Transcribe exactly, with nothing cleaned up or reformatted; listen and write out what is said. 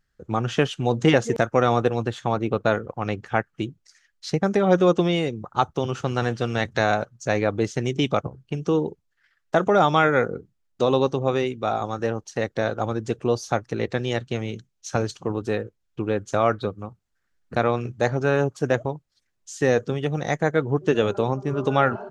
মানুষের মধ্যেই আছি, তারপরে আমাদের মধ্যে সামাজিকতার অনেক ঘাটতি। সেখান থেকে হয়তো তুমি আত্ম অনুসন্ধানের জন্য একটা জায়গা বেছে নিতেই পারো। কিন্তু তারপরে আমার দলগতভাবেই বা আমাদের হচ্ছে একটা আমাদের যে ক্লোজ সার্কেল, এটা নিয়ে আর কি আমি সাজেস্ট করবো যে ট্যুরে যাওয়ার জন্য। কারণ দেখা যায় হচ্ছে, দেখো, সে তুমি যখন একা একা ঘুরতে যাবে তখন কিন্তু তোমার